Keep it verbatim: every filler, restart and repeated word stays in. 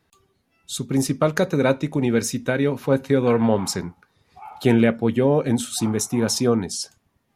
Su principal catedrático universitario fue Theodor Mommsen, quien le apoyó en sus investigaciones.